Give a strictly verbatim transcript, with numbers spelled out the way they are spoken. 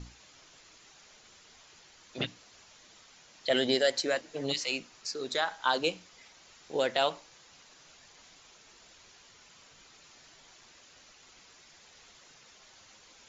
चलो ये तो अच्छी बात है, तुमने सही सोचा। आगे वो हटाओ।